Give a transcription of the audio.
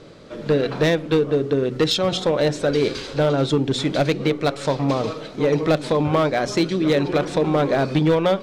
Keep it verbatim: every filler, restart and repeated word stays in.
De, de, de, de, d'échanges sont installés dans la zone de sud avec des plateformes mangue. Il y a une plateforme mangue à Sédhiou, il y a une plateforme mangue à Bignona.